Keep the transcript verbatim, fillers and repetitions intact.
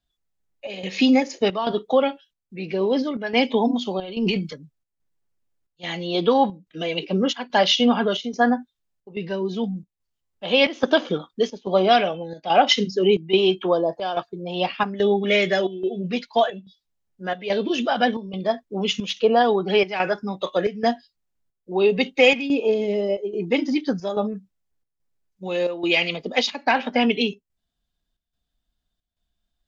آه، في ناس في بعض القرى بيجوزوا البنات وهم صغيرين جدا، يعني يا دوب ما ما يكملوش حتى عشرين واحد وعشرين سنة وبيجوزوهم. فهي لسه طفلة، لسه صغيرة، وما تعرفش مسؤولية بيت، ولا تعرف ان هي حمل وولادة و- وبيت قائم. ما بياخدوش بقى بالهم من ده، ومش مشكلة، وهي دي عاداتنا وتقاليدنا. وبالتالي آه، البنت دي بتتظلم، و- ويعني ما تبقاش حتى عارفة تعمل ايه.